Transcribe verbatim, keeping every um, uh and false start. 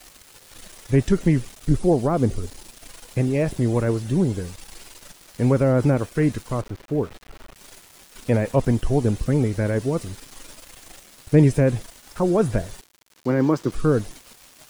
They took me before Robin Hood, and he asked me what I was doing there, and whether I was not afraid to cross his forest. And I up and told him plainly that I wasn't. Then he said, "How was that?" When I must have heard